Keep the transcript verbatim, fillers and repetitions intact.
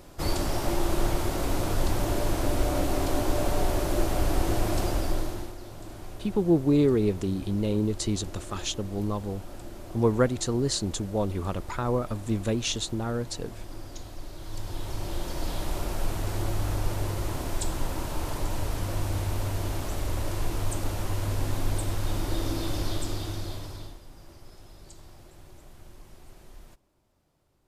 People were weary of the inanities of the fashionable novel, and were ready to listen to one who had a power of vivacious narrative.